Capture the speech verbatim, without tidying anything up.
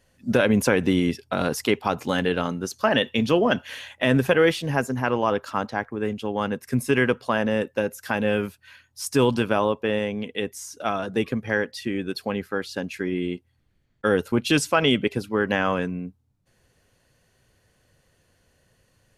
The, I mean, sorry, the uh, escape pods landed on this planet, Angel One. And the Federation hasn't had a lot of contact with Angel One. It's considered a planet that's kind of still developing. It's uh, they compare it to the twenty-first century Earth, which is funny because we're now in